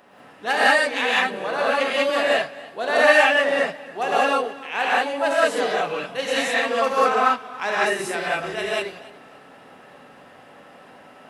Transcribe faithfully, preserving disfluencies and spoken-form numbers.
لا يدري عنه ولا يحيط به ولا يعلمه ولو علموا ما استجابوا له، ليس عنده قدرة على هذا الاستجابة.